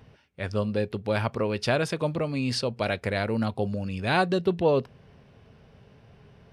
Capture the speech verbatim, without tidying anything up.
Es donde tú puedes aprovechar ese compromiso para crear una comunidad de tu podcast